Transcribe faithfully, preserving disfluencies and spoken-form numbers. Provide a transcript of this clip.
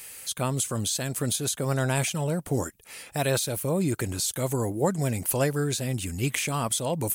This comes from San Francisco International Airport. At S F O, you can discover award-winning flavors and unique shops all before